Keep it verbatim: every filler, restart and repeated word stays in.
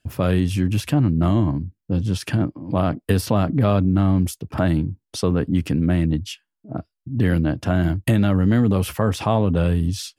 phase, you're just kind of numb. That's just kind of like, it's like God numbs the pain so that you can manage uh, during that time. And I remember those first holidays,